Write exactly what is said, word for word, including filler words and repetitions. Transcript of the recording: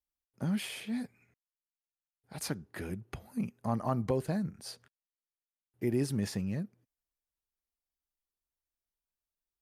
Oh shit. That's a good point on, on both ends. It is missing it.